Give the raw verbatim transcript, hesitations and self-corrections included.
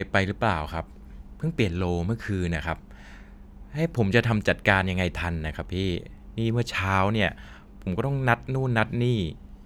ไปหรือเปล่าครับเพิ่งเปลี่ยนโลเมื่อคืนนะครับให้ผมจะทำจัดการยังไงทันนะครับพี่นี่เมื่อเช้าเนี่ยผมก็ต้องนัดนู่นนัดนี่